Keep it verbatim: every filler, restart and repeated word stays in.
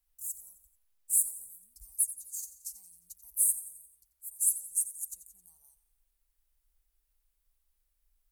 Stop Sutherland. Passengers should change at Sutherland for services to Cronulla.